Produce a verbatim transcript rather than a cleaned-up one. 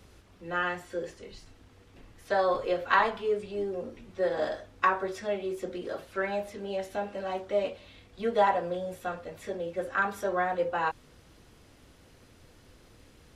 nine sisters. So if I give you the opportunity to be a friend to me or something like that, you gotta mean something to me, because I'm surrounded by